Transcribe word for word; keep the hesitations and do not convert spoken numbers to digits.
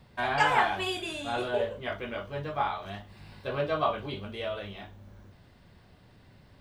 ก็แฮปปี้ดีมาเลยอยากเป็นแบบเพื่อนเจ้าบ่าวไหมแต่เพื่อนเจ้าบ่าวเป็นผู้หญิงคนเดียวอะไรเงี้ย